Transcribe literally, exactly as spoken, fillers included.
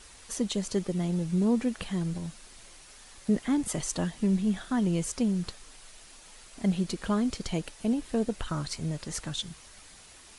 suggested the name of Mildred Campbell, an ancestor whom he highly esteemed, and he declined to take any further part in the discussion.